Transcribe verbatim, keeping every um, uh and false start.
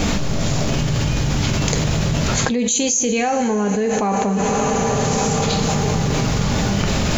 включи сериал молодой папа.